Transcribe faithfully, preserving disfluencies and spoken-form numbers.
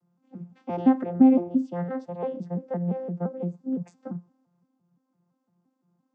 En la primera edición no se realizó el torneo de dobles mixto.